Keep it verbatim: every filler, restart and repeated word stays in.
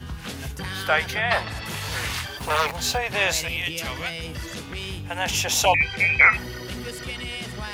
Stay tuned. Well, you can see there's the edge of it, and that's just solid.